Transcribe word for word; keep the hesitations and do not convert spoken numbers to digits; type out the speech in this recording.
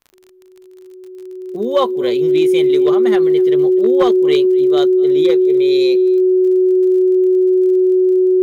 ඌ අකුර ඉංග්‍රීසියෙන් ලියුවහම හැම නිතරම ඌ අකුරෙන් ඉවත් ලිය මේ